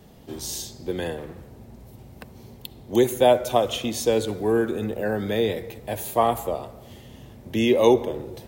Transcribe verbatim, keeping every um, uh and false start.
the man. With that touch, he says a word in Aramaic, Ephatha, be opened.